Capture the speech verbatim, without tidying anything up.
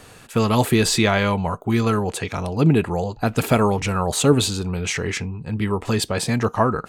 Philadelphia C I O Mark Wheeler will take on a limited role at the Federal General Services Administration and be replaced by Sandra Carter.